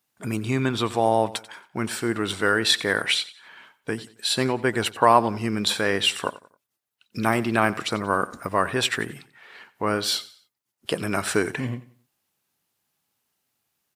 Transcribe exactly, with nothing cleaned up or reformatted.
I mean, humans evolved when food was very scarce. The single biggest problem humans faced for ninety-nine percent of our of our history was getting enough food. Mm-hmm.